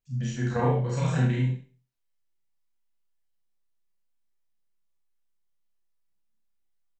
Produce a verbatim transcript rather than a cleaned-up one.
مش بيكرهوك بس هم سلبيين.